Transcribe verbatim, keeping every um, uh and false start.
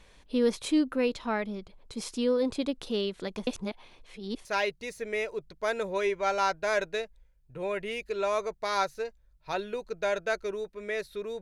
He was too great-hearted to steal into the cave like a thief. साइटिस में उत्पन्न होइवला दर्द ढोंढ़ीक लगपास हल्लुक दर्दक रूपमे शुरू